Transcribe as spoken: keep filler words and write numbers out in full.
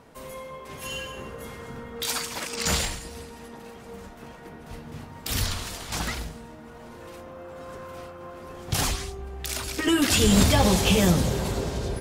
Blue team double kill.